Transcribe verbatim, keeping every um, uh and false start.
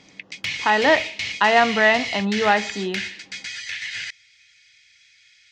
Pilot, Ayam Brand and U I C